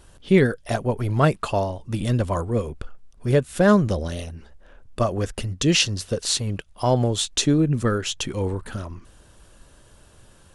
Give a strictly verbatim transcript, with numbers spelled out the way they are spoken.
Here, at what we might call the end of our rope, we had found the land, but with conditions that seemed almost too adverse to overcome.